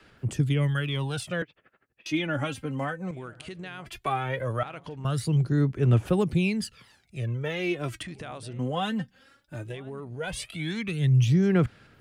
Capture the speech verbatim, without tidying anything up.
To V O M Radio listeners, she and her husband Martin were kidnapped by a radical Muslim group in the Philippines in May of two thousand one. Uh, they were rescued in June of